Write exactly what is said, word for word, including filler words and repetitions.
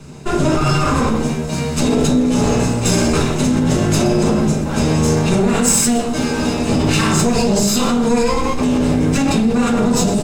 Halfway the sun, thinking about what's